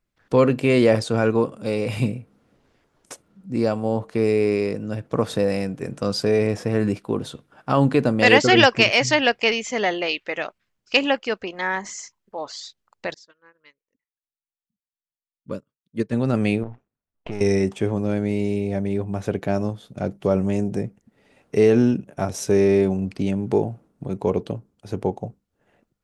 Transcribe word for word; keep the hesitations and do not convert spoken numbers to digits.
porque ya eso es algo, eh, digamos que no es procedente. Entonces ese es el discurso. Aunque también hay Pero eso otro es lo discurso. que, eso es lo que dice la ley, pero ¿qué es lo que opinás vos personalmente? Bueno, yo tengo un amigo que de hecho es uno de mis amigos más cercanos actualmente. Él hace un tiempo muy corto, hace poco,